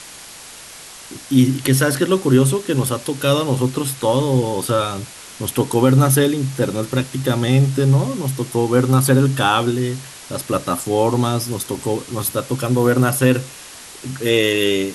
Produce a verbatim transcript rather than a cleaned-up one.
Y que sabes qué es lo curioso que nos ha tocado a nosotros todo, o sea, nos tocó ver nacer el internet prácticamente, ¿no? Nos tocó ver nacer el cable, las plataformas, nos tocó, nos está tocando ver nacer eh,